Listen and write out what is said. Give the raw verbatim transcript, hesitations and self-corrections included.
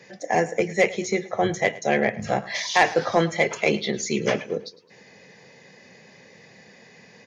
as Executive Content Director at the content agency Redwood.